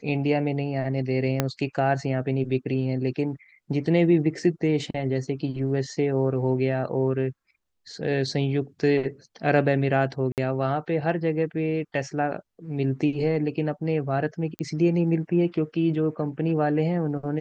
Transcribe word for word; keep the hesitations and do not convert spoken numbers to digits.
India में नहीं आने दे रहे हैं, उसकी कार्स यहाँ पे नहीं बिक रही हैं। लेकिन जितने भी विकसित देश हैं जैसे कि यूएसए और हो गया, और स- संयुक्त अरब अमीरात हो गया, वहाँ पे हर जगह पे टेस्ला मिलती है। लेकिन अपने भारत में इसलिए नहीं मिलती है क्योंकि जो कंपनी वाले हैं उन्होंने